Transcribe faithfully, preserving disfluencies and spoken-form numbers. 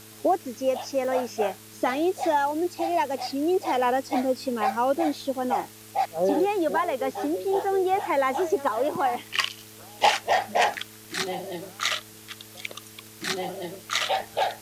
我自己也切了一些。上一次我们切的那个青柠菜拿到城头去卖，好多人喜欢了。今天又把那个新品种野菜拿起去告一会儿。